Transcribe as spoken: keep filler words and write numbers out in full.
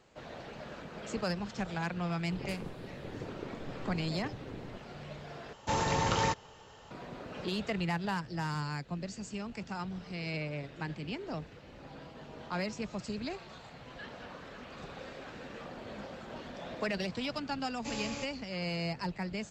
Si podemos charlar nuevamente con ella y terminar la, la conversación que estábamos eh, manteniendo. A ver si es posible. Bueno, que le estoy yo contando a los oyentes, eh, alcaldesa